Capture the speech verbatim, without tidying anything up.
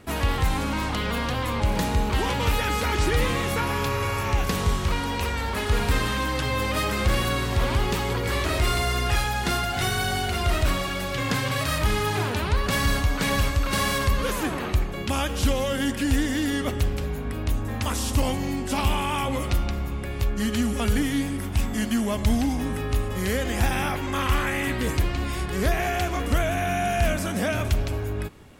Strong tower, in you I live, in you I move, and have my being, ever present help